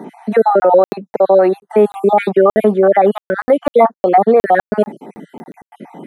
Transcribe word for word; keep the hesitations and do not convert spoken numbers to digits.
lloró y todo, y te decía, llora y llora, y no de que las pelas le dan